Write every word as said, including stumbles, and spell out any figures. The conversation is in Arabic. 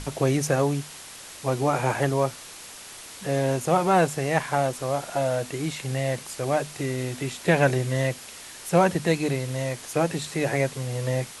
كويسة أوي وأجواءها حلوة. آه، سواء بقى سياحة، سواء آه، تعيش هناك، سواء ت- تشتغل هناك، سواء تتاجر هناك، سواء تشتري حاجات من هناك.